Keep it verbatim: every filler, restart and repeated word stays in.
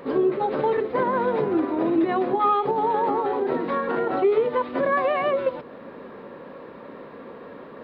Não confortando o meu amor, diga pra ele.